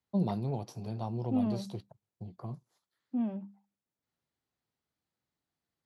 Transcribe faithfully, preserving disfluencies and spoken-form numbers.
그건 맞는 것 같은데 나무로 만들 음. 수도 있다 보니까. 음.